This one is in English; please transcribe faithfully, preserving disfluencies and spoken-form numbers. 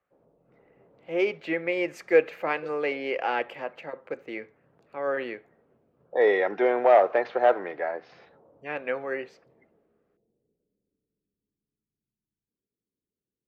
Hey Jimmy, it's good to finally uh, catch up with you. How are you? Hey, I'm doing well. Thanks for having me, guys. Yeah, no worries.